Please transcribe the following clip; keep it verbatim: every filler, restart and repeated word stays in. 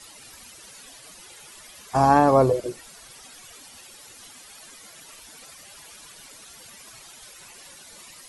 Ah, vale, vale.